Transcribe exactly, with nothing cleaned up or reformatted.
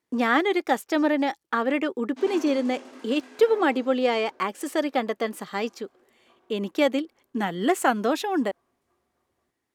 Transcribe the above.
ഞാൻ ഒരു കസ്റ്റമറിന് അവരുടെ ഉടുപ്പിന് ചേരുന്ന ഏറ്റവും അടിപൊളിയായ ആക്സസറി കണ്ടെത്താൻ സഹായിച്ചു, എനിക്ക് അതിൽ നല്ല സന്തോഷമുണ്ട്.